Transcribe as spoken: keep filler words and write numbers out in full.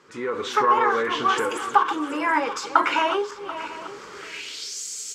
idea of a strong relationship is fucking marriage, okay?